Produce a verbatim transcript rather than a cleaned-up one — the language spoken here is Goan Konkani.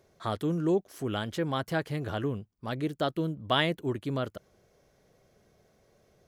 हातूंत लोक फुलांचे माथ्याक हें घालून, मागीर तातूंत बायंत उडकी मारता.